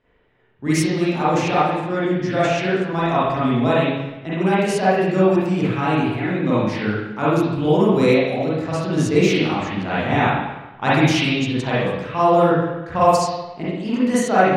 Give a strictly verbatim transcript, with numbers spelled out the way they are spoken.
Recently, I was shopping for a new dress shirt for my upcoming wedding, and when I decided to go with the Heidi herringbone shirt, I was blown away at all the customization options I have. I could change the type of collar, cuffs, and even decide